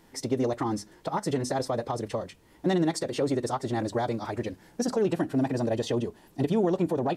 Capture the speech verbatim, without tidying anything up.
to give the electrons to oxygen and satisfy that positive charge. And then in the next step, it shows you that this oxygen atom is grabbing a hydrogen. This is clearly different from the mechanism that I just showed you. And if you were looking for the right